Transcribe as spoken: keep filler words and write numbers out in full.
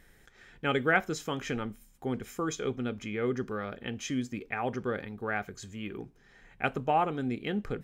Now to graph this function, I'm going to first open up GeoGebra and choose the Algebra and Graphics view. At the bottom in the input